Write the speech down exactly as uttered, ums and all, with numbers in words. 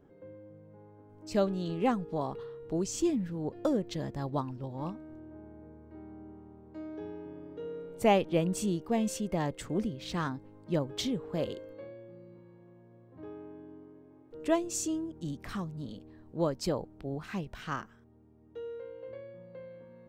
求你让我不陷入恶者的网罗。在人际关系的处理上有智慧，专心依靠你，我就不害怕。